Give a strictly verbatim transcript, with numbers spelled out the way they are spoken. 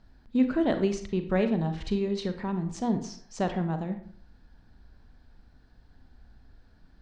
"You could at least be brave enough to use your common sense," said her mother.